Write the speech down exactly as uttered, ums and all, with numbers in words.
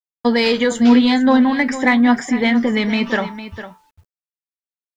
de ellos muriendo en un extraño accidente de metro.